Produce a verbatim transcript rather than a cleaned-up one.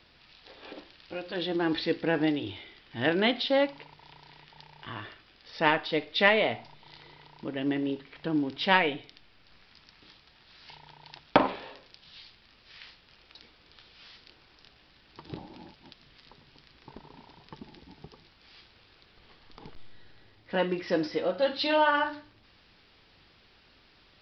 protože mám připravený hrneček a sáček čaje. Budeme mít k tomu čaj. Chlebík jsem si otočila.